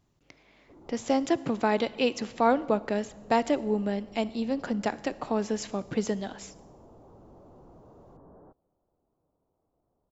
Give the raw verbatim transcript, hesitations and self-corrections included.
The centre provided aid to foreign workers, battered women, and even conducted courses for prisoners.